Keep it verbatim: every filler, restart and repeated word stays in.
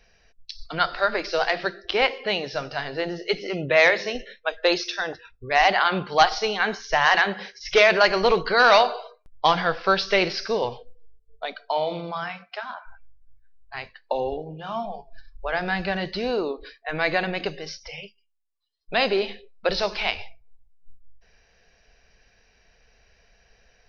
I'm not perfect, so I forget things sometimes. It's, it's embarrassing. My face turns red. I'm blushing. I'm sad. I'm scared like a little girl on her first day to school. Like, oh my God. Like, oh no. What am I going to do? Am I going to make a mistake? Maybe, but it's okay.